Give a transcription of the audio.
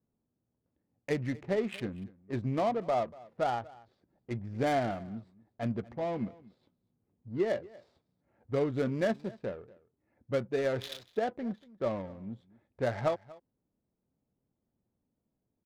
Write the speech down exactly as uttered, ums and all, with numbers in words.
Education is not about facts, exams, and diplomas. Yes, those are necessary, but they are stepping stones to help